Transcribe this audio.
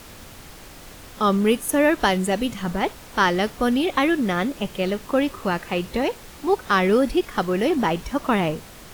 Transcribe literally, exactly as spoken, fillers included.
অমৃতসৰৰ পাঞ্জাবী ধাবাত পালক পনীৰ আৰু নান একেলগ কৰি খোৱা খাদ্যই মোক আৰু অধিক খাবলৈ বাধ্য কৰায়।